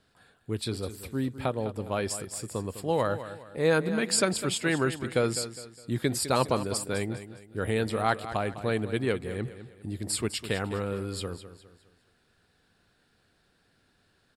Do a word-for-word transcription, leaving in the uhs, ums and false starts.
which is a three-pedal device that sits on the floor. And it makes sense for streamers because you can stomp on this thing, your hands are occupied playing a video game, and you can switch cameras or